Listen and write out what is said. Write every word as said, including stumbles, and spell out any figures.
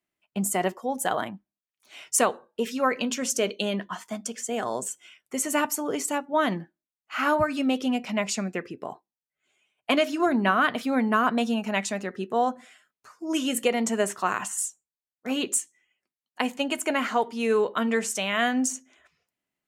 instead of cold selling. So if you are interested in authentic sales, this is absolutely step one. How are you making a connection with your people? And if you are not, if you are not making a connection with your people, please get into this class, right? I think it's going to help you understand